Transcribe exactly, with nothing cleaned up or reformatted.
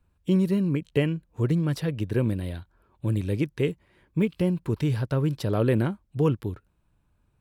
ᱤᱧᱨᱮᱱ ᱢᱤᱫᱴᱮᱱ ᱦᱩᱰᱤᱧ ᱢᱟᱪᱷᱟ ᱜᱤᱫᱽᱨᱟᱹ ᱢᱮᱱᱟᱭᱟ, ᱩᱱᱤ ᱞᱟᱹᱜᱤᱫ ᱛᱮ ᱢᱤᱫᱴᱮᱱ ᱯᱩᱛᱷᱤ ᱦᱟᱛᱟᱣᱤᱧ ᱪᱟᱞᱟᱣ ᱞᱮᱱᱟ ᱵᱳᱞᱯᱩᱨ ᱾